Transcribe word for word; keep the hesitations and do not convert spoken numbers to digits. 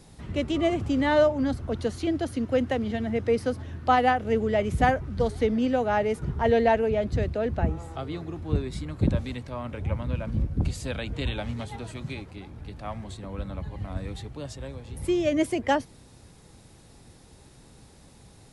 que tiene destinado unos ochocientos cincuenta millones de pesos para regularizar doce mil hogares a lo largo y ancho de todo el país. Había un grupo de vecinos que también estaban reclamando la, que se reitere la misma situación que, que, que estábamos inaugurando la jornada de hoy. ¿Se puede hacer algo allí? Sí, en ese caso